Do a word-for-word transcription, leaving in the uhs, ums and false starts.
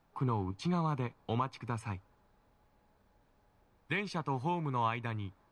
区の内側でお待ちください。電車とホームの間に